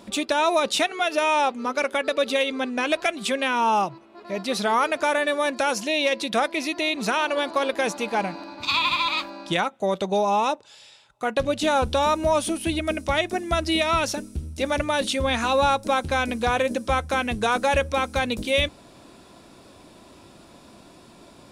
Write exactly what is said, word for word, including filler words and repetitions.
चिताओ अच्छन मजाब मगर कट बजाई मन नलकन चुनाब याची श्रान कारण वन तसले याची थकिसी ते इंसान वन कॉल कस्ती कारण क्या कोत गो आप कट बजा तो महसूस यमन पाइपन मजी आसन तिमन मज वन हवा पाकन गारिद पाकन गागर पाकन के